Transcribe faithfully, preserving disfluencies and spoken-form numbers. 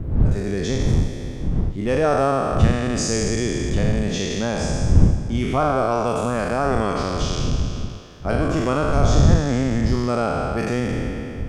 İleri adam kendini sevdirir, kendini çekmez. İfade ve aldatmaya daima çalışır. Halbuki bana karşı en mühim hücumlara ve